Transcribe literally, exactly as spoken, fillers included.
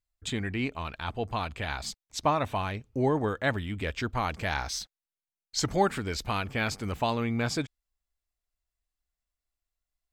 Opportunity on Apple Podcasts, Spotify, or wherever you get your podcasts. Support for this podcast and the following message